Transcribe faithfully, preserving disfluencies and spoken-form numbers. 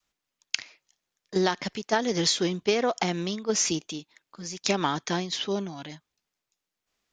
La capitale del suo impero è Mingo City, così chiamata in suo onore.